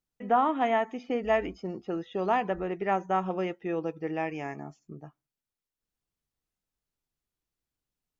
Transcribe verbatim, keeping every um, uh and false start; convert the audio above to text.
Daha hayati şeyler için çalışıyorlar da böyle biraz daha hava yapıyor olabilirler yani aslında.